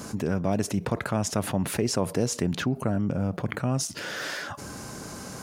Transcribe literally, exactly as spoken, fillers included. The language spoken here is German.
beides die Podcaster vom Face of Death, dem True Crime äh, Podcast.